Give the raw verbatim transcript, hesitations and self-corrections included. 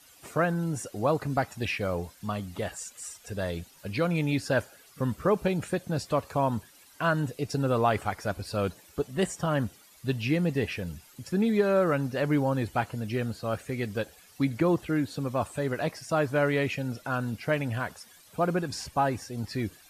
Friends, welcome back to the show. My guests today are Johnny and Youssef from propane fitness dot com, and it's another Life Hacks episode, but this time the gym edition. It's the new year and everyone is back in the gym, so I figured that we'd go through some of our favorite exercise variations and training hacks, quite a bit of spice into